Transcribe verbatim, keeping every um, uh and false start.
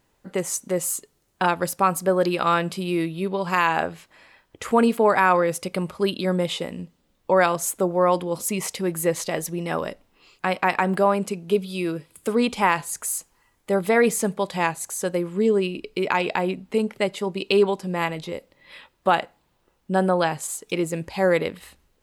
this this uh, responsibility on to you. You will have twenty-four hours to complete your mission, or else the world will cease to exist as we know it. I, I, I'm going to give you three tasks. They're very simple tasks, so they really, I, I think that you'll be able to manage it. But nonetheless, it is imperative